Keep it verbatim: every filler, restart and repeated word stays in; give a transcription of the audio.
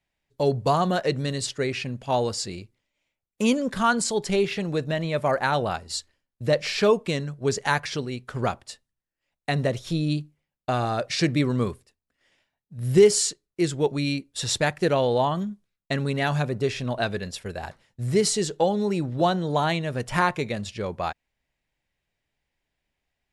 Obama administration policy, in consultation with many of our allies, that Shokin was actually corrupt and that he uh, should be removed. This is what we suspected all along, and we now have additional evidence for that. This is only one line of attack against Joe Biden.